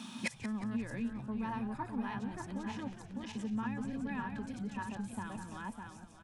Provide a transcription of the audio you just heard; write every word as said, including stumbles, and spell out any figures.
Exterior, or rather cartilage and is admirably rounded to discharge sound.